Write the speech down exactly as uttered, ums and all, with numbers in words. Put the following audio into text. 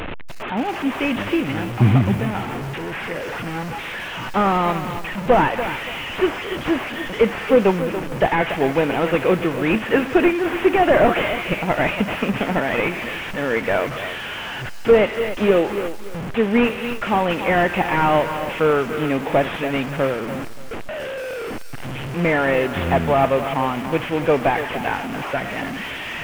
I want some stage tea, man. I'm gonna open up. It's delicious, man. Um, but just, just it's for the the actual women. I was like, oh, Dorit is putting this together. Okay, all right, all right. There we go. But, you know, Dorit calling Erica out for, you know, questioning her marriage at BravoCon, which we'll go back to that in a second.